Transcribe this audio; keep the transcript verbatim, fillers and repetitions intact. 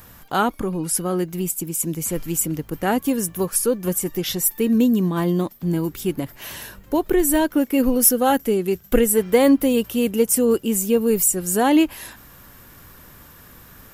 А проголосували двісті вісімдесят вісім депутатів з двохсот двадцяти шести мінімально необхідних. Попри заклики голосувати від президента, який для цього і з'явився в залі,